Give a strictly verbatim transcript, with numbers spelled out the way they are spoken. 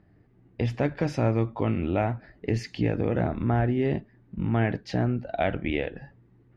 Está casado con la esquiadora Marie Marchand-Hervier.